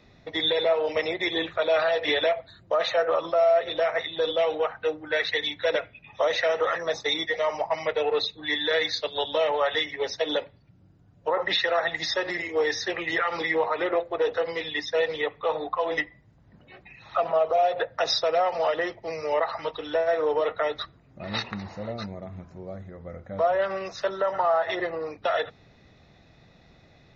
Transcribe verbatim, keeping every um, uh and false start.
مضل له ومن يضلل فلا هادي له وأشهد أن لا إله إلا الله وحده لا شريك له وأشهد أن سيدنا محمد رسول الله صلى الله عليه وسلم رب اشرح لي صدري ويسر لي أمري واحلل عقدة من لساني يفقهوا قولي أما بعد السلام عليكم ورحمة الله وبركاته. وعليكم السلام ورحمة الله وبركاته. bayan sallama irin ta